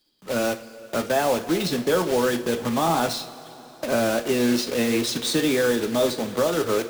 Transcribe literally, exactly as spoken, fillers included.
uh, a valid reason. They're worried that Hamas uh, is a subsidiary of the Muslim Brotherhood,